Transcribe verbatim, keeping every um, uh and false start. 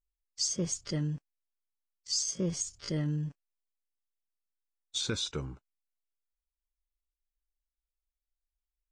System. System. System.